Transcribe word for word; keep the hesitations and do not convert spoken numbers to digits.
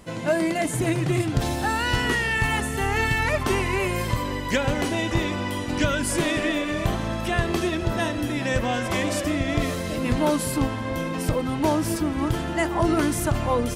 Öyle sevdim, öyle sevdim. Görmedim gözlerim, kendimden bile vazgeçtim. Benim olsun, sonum olsun, ne olursa olsun.